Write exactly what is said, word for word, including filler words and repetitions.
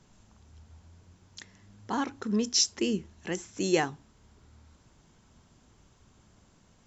парк мечты россия